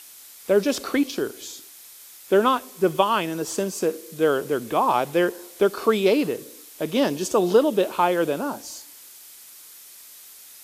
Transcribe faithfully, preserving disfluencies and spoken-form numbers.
They're just creatures. They're not divine in the sense that they're, they're God. They're, they're created. Again, just a little bit higher than us.